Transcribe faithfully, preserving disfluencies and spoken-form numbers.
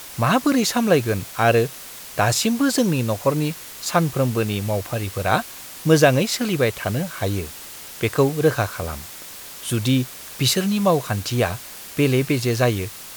माबोरै सामलायगोन आरो दासिमबो जोंनि नखरनि सानफ्रोमबोनि मावफारिफोरा मोजाङै सोलिबाय थानो हायो बेखौ रोखा खालाम। जुदि बिसोरनि मावखान्थिया बेले-बेजे जायो